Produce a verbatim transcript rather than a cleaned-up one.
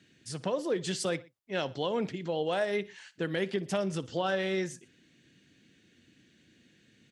supposedly just like, you know, blowing people away. They're making tons of plays.